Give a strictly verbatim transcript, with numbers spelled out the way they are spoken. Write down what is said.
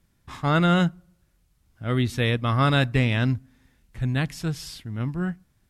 Mahana, however you say it, Mahana Dan, connects us, remember?